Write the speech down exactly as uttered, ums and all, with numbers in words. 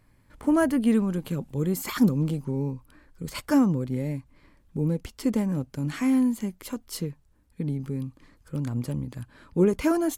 포마드 기름으로 이렇게 머리를 싹 넘기고 그리고 새까만 머리에 몸에 피트되는 어떤 하얀색 셔츠를 입은 그런 남자입니다. 원래 태어났을